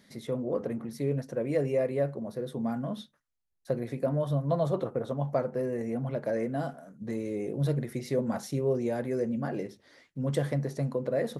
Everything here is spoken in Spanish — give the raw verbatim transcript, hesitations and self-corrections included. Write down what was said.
decisión u otra, inclusive en nuestra vida diaria como seres humanos, sacrificamos, no nosotros, pero somos parte de, digamos, la cadena de un sacrificio masivo diario de animales. Y mucha gente está en contra de eso.